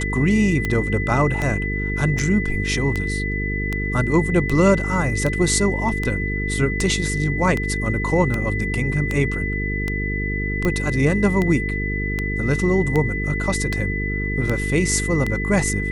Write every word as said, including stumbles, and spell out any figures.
looked grieved over the bowed head and drooping shoulders, and over the blurred eyes that were so often surreptitiously wiped on the corner of the gingham apron. But at the end of a week, the little old woman accosted him with a face full of aggressive